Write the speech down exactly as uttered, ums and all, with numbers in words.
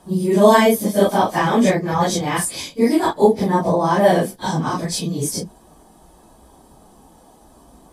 utilize the feel, felt, found, or acknowledge and ask, you're going to open up a lot of um, opportunities to